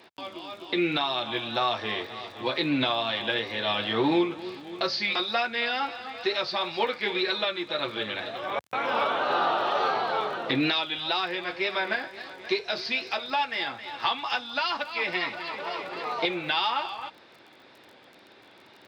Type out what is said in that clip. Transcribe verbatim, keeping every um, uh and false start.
इन्ना लिल्लाहि व इन्ना इलैहि राजिऊन। असी अल्लाह ने आ ते असा मुड़ के भी अल्लाह नी तरफ भेजना है। इन्ना लिल्लाहि न के मैंने कि असी अल्लाह ने आ, हम अल्लाह के हैं। इन्ना